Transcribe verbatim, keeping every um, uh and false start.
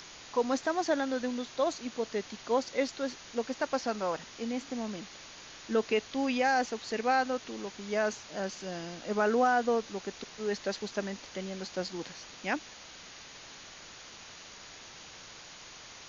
Como estamos hablando de unos dos hipotéticos, esto es lo que está pasando ahora, en este momento. Lo que tú ya has observado, tú lo que ya has, has uh, evaluado, lo que tú, tú estás justamente teniendo estas dudas, ¿ya?